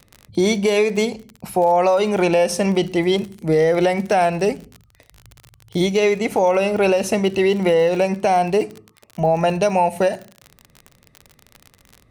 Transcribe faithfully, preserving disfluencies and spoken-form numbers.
He gave the following relation between wavelength and he gave the following relation between wavelength and momentum of a